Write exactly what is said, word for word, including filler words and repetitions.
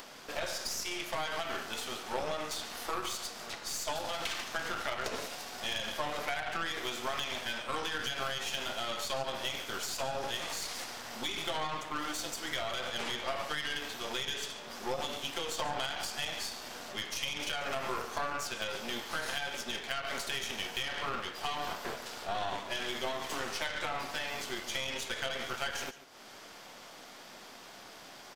S C five hundred. This was Roland's first solvent printer cutter, and from the factory it was running an earlier generation of solvent ink. They're Sol inks. We've gone through since we got it, and we've upgraded it to the latest Roland EcoSol Max inks. We've changed out a number of parts. It has new print heads, new capping station, new damper, new pump, um, and we've gone through and checked on things. We've changed the cutting protection